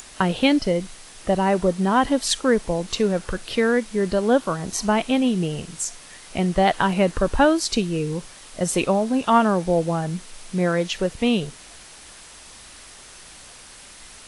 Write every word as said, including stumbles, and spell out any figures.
I hinted that I would not have scrupled to have procured your deliverance by any means, and that I had proposed to you, as the only honorable one, marriage with me.